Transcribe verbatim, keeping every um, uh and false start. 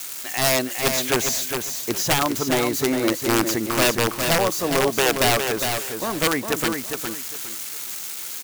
And it's just, it sounds amazing, it's incredible. Tell us a little bit about this. We're in very different